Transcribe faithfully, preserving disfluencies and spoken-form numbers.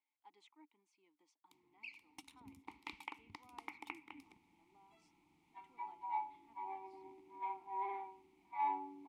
A discrepancy of this unnatural kind gave rise too frequently, alas, to a life of unhappiness.